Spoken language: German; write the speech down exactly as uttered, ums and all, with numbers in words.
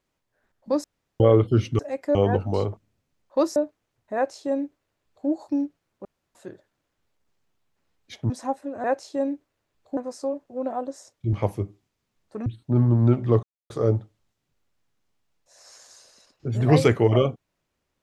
Mal Fischnacke Russecke, Herd, nochmal. Russe, Herdchen, Kuchen und Haffel. Ich nehme Nimmst Haffel, Herdchen, Kuchen einfach so, ohne alles. den Haffel. Du nimmst Nimm, nimm, lock's ein. Das ist die Nein, Hussecke, oder?